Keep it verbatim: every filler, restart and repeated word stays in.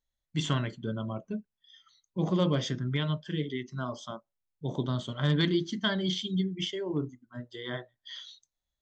Bir sonraki dönem artık. Okula başladım. Bir yandan tır ehliyetini alsam okuldan sonra. Hani böyle iki tane işin gibi bir şey olur gibi bence yani.